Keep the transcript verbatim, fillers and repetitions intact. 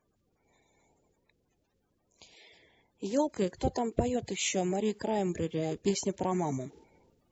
елка и кто там поет еще? Мари Краймбрери, песня про маму.